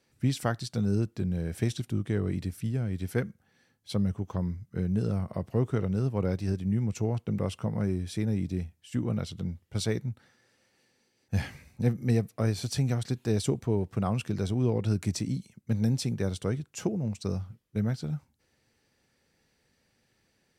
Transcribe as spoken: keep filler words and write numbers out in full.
viste faktisk dernede den øh, facelift-udgave af I D fire og I D fem, som man kunne komme øh, ned og prøvekøre dernede, hvor der er, de havde de nye motorer, dem der også kommer i, senere i I D syv'eren, altså den Passaten. Ja, ja men jeg, og så tænkte jeg også lidt, da jeg så på, på navneskilt, altså udover det hed G T I, men den anden ting, der er, der står ikke to nogen steder. Vil I mærke til det?